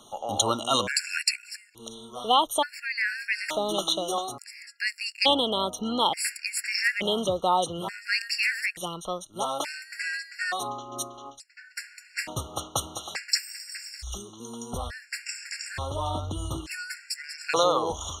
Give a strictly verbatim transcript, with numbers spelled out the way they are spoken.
into an element. That's all furniture. In and out mess. And in their garden. Examples. Hello.